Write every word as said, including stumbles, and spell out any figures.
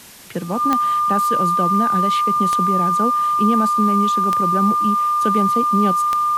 pierwotne, rasy ozdobne, ale świetnie sobie radzą i nie ma z tym najmniejszego problemu i co więcej, nie od